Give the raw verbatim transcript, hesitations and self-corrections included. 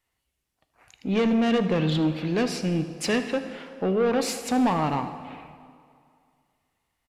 Yal mi ara d-rzun fell-as, nettat ɣur-s d tameɣra.